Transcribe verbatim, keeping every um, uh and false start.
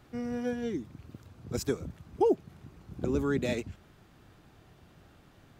Hey, let's do it. Woo! Delivery day.